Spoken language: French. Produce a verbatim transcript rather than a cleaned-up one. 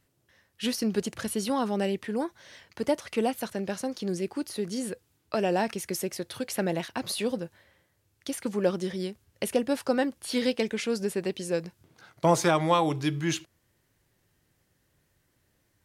Juste une petite précision avant d'aller plus loin, peut-être que là, certaines personnes qui nous écoutent se disent « Oh là là, qu'est-ce que c'est que ce truc, ça m'a l'air absurde ». Qu'est-ce que vous leur diriez ? Est-ce qu'elles peuvent quand même tirer quelque chose de cet épisode ? Pensez à moi au début, je